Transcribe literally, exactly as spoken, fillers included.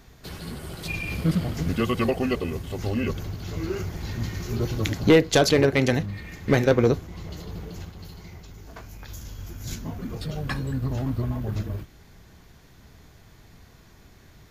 ये चार सिलेंडर का इंजन है, महिंद्रा बोलो तो।